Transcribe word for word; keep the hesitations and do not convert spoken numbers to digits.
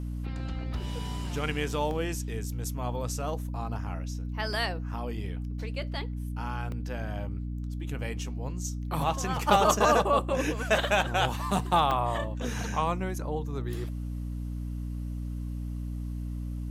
Joining me as always is Miss Marvel herself, Anna Harrison. Hello. How are you? I'm pretty good, thanks. And um, speaking of ancient ones, oh. Martin Carter. Wow. Anna is older than me.